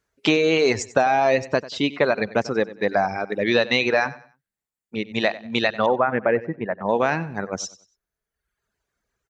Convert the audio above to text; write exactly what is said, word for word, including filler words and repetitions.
que está esta chica, la reemplazo de, de la, de la Viuda Negra, Mi- Mila- Milanova, me parece, Milanova, algo así.